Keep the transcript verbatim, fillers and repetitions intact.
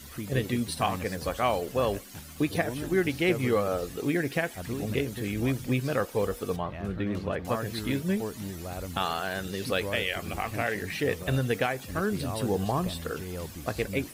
and a dude's talking. It's like, oh, well, we captured. We already gave you a. We already captured people and gave them to you. We've we've met our quota for the month. And the dude's like, fucking excuse me. Uh, and he's like, hey, I'm I'm tired of your shit. And then the guy turns into a monster, like an eight